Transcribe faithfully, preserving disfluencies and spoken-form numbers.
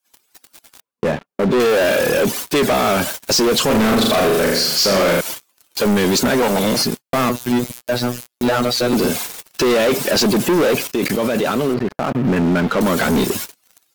Ja, og det er, det er bare, altså jeg tror nærmest bare det er så øh, som øh, vi snakker om, bare fordi, altså, lærer dig selv det. Det er ikke, altså det bliver ikke, det kan godt være de andre ud i starten, men man kommer i gang i det.